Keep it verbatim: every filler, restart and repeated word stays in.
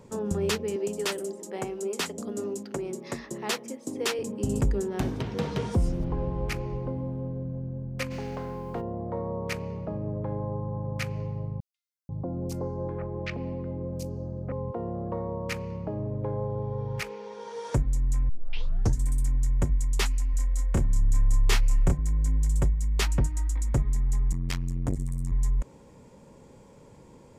olmayı ve videolarımızı beğenmeyi sakın unutmayın. Herkese iyi günler diliyoruz.